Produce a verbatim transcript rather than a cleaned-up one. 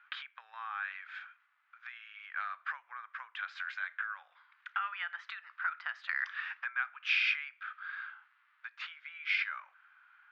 keep alive the uh, pro, one of the protesters, that girl. Oh, yeah, the student protester. And that would shape the T V show.